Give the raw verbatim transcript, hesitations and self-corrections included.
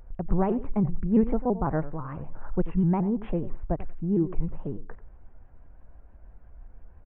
a bright and beautiful butterfly, which many chase but few can take.